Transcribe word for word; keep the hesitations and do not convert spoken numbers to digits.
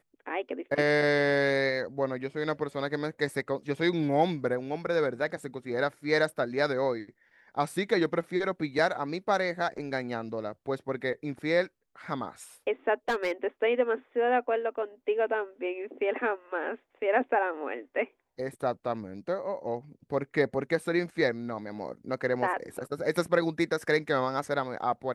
Ay, qué difícil. Eh, bueno, yo soy una persona que, me, que se, con- yo soy un hombre, un hombre de verdad que se considera fiel hasta el día de hoy. Así que yo prefiero pillar a mi pareja engañándola, pues porque infiel jamás. Exactamente, estoy demasiado de acuerdo contigo también, fiel jamás, fiel hasta la muerte. Exactamente. Oh, oh. ¿Por qué? ¿Por qué ser infiel? No, mi amor, no queremos Exacto. esas. Estas, estas preguntitas creen que me van a hacer a, mí- a por